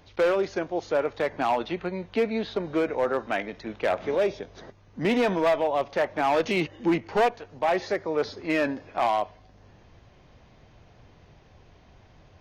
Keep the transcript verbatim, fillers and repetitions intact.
It's a fairly simple set of technology, but can give you some good order of magnitude calculations. Medium level of technology, we put bicyclists in uh,